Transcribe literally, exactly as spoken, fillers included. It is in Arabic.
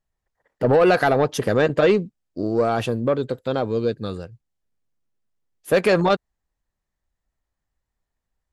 طب اقول لك على ماتش كمان طيب، وعشان برضو تقتنع بوجهة نظري. فاكر ماتش